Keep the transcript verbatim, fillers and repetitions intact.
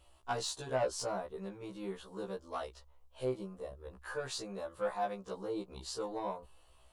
I stood outside in the meteor's livid light, hating them and cursing them for having delayed me so long.